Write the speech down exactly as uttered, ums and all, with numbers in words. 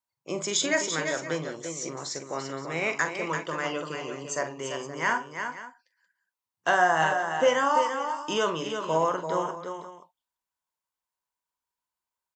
In Sicilia si mangia benissimo, secondo me, anche molto meglio che in Sardegna, uh, però io mi ricordo